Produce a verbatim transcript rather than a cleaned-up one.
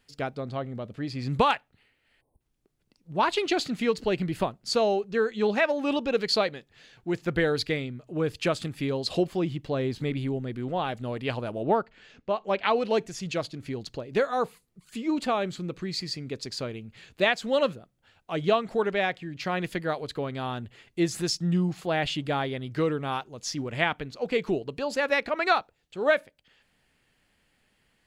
got done talking about the preseason. But watching Justin Fields play can be fun. So there, you'll have a little bit of excitement with the Bears game with Justin Fields. Hopefully he plays. Maybe he will, maybe he won't. I have no idea how that will work. But like, I would like to see Justin Fields play. There are few times when the preseason gets exciting. That's one of them. A young quarterback, you're trying to figure out what's going on. Is this new flashy guy any good or not? Let's see what happens. Okay, cool. The Bills have that coming up. Terrific.